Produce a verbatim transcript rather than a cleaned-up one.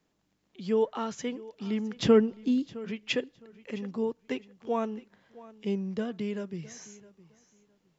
Yeo Ah Seng, Lim Cherng Yih Richard, and Goh Teck Phuan in the database.